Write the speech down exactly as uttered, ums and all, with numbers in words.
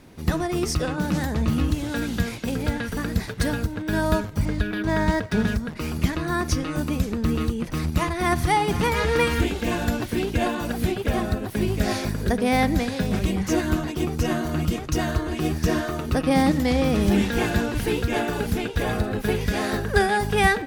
Nobody's gonna hear me if I don't open the door. Kinda hard to believe, gotta have faith in me. Freak out, freak out, freak out, freak out. Look at me. Get down, get down, get down, get down. Look at me. Freak out, freak out, freak out, freak out. Look at